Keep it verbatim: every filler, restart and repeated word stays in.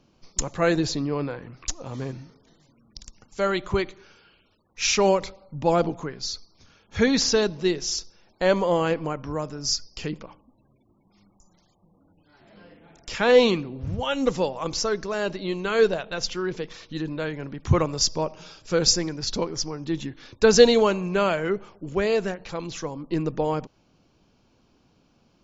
I pray this in your name. Amen. Very quick, short Bible quiz. Who said this? Am I my brother's keeper? Cain. Wonderful. I'm so glad that you know that. That's terrific. You didn't know you're going to be put on the spot first thing in this talk this morning, did you? Does anyone know where that comes from in the Bible?